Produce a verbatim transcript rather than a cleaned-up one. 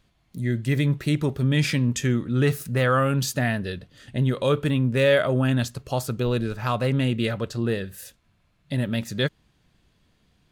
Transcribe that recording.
You're giving people permission to lift their own standard, and you're opening their awareness to possibilities of how they may be able to live. And it makes a difference.